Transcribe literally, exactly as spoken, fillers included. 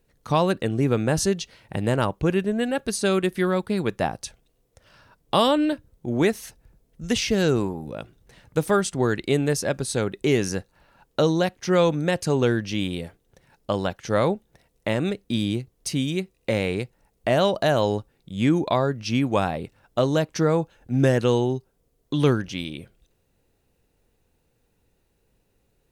Call it and leave a message, and then I'll put it in an episode if you're okay with that. On with the show. The first word in this episode is electrometallurgy. Electro, M E T A L L U R G Y. Electrometallurgy.